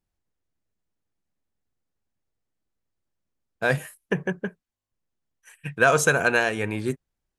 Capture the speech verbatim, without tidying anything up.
أي- لا بس انا انا يعني جيت